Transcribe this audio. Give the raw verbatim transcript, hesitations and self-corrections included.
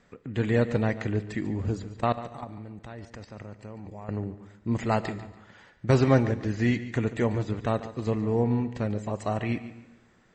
ድልያትና ክልቲኡ ህዝብታት ኣብ ምንታይ ዝተሰረተ ምዃኑ ምፍላጥ እዩ በዚ መንገዲ እዚ ክልቲኦም ህዝብታት ዘለዎም ተነጻጻሪ